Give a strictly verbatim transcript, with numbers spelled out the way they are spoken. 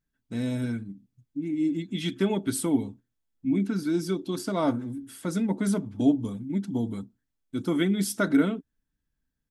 É, e, e- e de ter uma pessoa, muitas vezes eu tô, sei lá, fazendo uma coisa boba, muito boba. Eu tô vendo o Instagram.